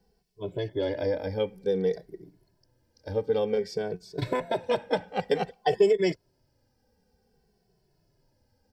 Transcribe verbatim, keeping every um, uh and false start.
Well, thank you. I, I, I hope they make. I hope it all makes sense. It, I think it makes